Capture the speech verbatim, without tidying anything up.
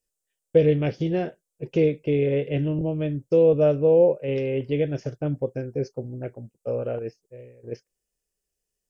Pero imagina que, que en un momento dado eh, lleguen a ser tan potentes como una computadora de, este- de